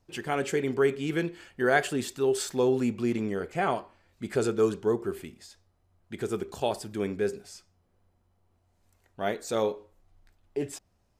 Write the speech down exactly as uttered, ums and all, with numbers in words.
you're kind of trading break even, you're actually still slowly bleeding your account because of those broker fees, because of the cost of doing business, right? So it's